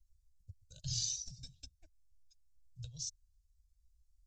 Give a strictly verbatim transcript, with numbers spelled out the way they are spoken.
ده بص